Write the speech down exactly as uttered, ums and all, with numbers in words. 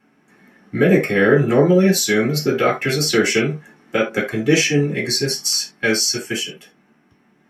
Medicare normally assumes the doctor's assertion that the condition exists as sufficient.